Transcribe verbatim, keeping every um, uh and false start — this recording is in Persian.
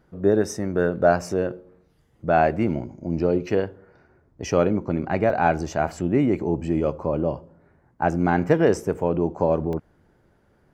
برسیم به بحث بعدیمون، اون جایی که اشاره میکنیم اگر ارزش افزوده یک ابژه یا کالا از منطق استفاده و کاربرد